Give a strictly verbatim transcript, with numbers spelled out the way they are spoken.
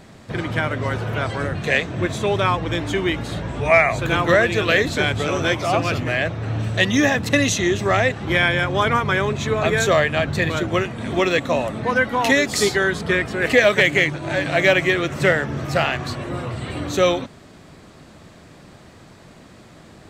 Going to be categorized as fat burner. Okay. Which sold out within two weeks. Wow! So congratulations, brother. So thank you so awesome, much, man. And you have tennis shoes, right? Yeah, yeah. Well, I don't have my own shoe on I'm yet. I'm sorry, not tennis shoes. What What are they called? Well, they're called kicks? Sneakers, kicks. Right? Okay, okay, kicks. I, I got to get with the term times. So.